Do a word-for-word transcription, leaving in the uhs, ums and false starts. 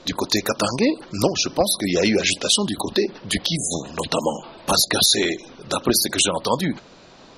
Du côté katangais, non, je pense qu'il y a eu agitation du côté du Kivu, notamment. Parce que c'est, d'après ce que j'ai entendu,